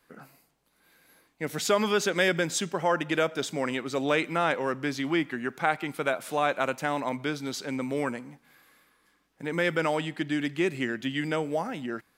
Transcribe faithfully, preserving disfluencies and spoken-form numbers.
You know, for some of us, it may have been super hard to get up this morning. It was a late night or a busy week, or you're packing for that flight out of town on business in the morning. And it may have been all you could do to get here. Do you know why you're here?